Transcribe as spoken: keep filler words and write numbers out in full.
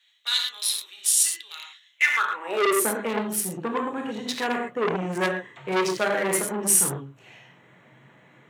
Para o nosso ouvinte situar, é uma doença, é um sintoma, como é que a gente caracteriza esta, essa condição?